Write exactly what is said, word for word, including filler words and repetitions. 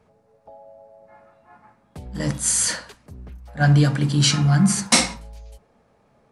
Let's run the application once.